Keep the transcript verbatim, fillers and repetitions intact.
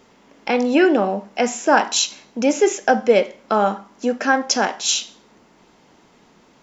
And you know, as such, this is a bit a you can't touch.